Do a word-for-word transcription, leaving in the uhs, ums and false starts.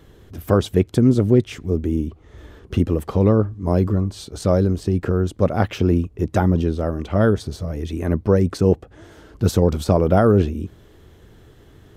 the first victims of which will be people of colour, migrants, asylum seekers, but actually it damages our entire society and it breaks up the sort of solidarity